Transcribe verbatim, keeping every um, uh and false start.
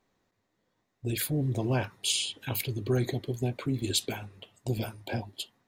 They formed The Lamps after the break-up of their previous band, The Van Pelt.